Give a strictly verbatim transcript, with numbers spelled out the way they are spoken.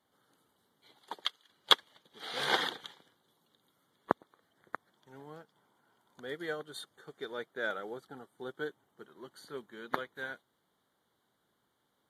You know what? Maybe I'll just cook it like that. I was going to flip it, but it looks so good like that.